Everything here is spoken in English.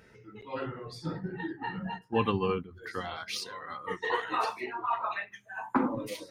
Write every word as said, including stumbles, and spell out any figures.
What a load of trash, Sarah opined.